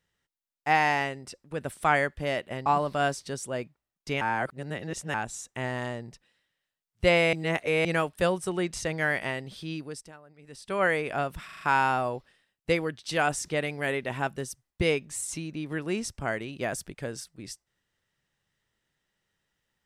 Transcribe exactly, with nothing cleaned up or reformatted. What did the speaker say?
and with a fire pit, and all of us just like dancing in the in this mess. And then, you know, Phil's the lead singer, and he was telling me the story of how they were just getting ready to have this big C D release party. Yes, because we